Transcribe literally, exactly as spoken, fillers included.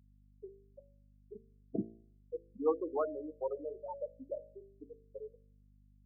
You also want many foreigners now that you guys